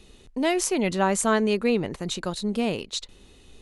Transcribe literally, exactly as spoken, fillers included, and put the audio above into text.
No sooner did I sign the agreement than she got engaged.